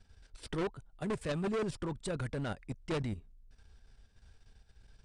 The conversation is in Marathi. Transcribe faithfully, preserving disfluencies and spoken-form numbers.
स्ट्रोक आणि फॅमिलियल स्ट्रोकच्या घटना इत्यादी.